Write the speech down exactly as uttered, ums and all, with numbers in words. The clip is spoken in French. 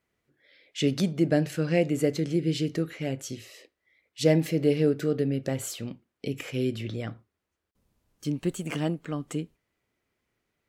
Je guide des bains de forêt et des ateliers végétaux créatifs. J'aime fédérer autour de mes passions et créer du lien. D'une petite graine plantée,